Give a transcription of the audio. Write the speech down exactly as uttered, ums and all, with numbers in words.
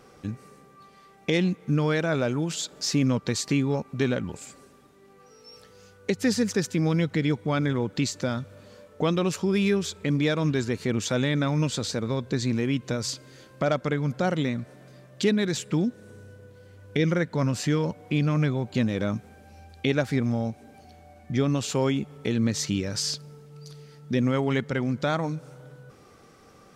Él no era la luz, sino testigo de la luz. Este es el testimonio que dio Juan el Bautista cuando los judíos enviaron desde Jerusalén a unos sacerdotes y levitas para preguntarle: ¿quién eres tú? Él reconoció y no negó quién era. Él afirmó: yo no soy el Mesías. De nuevo le preguntaron: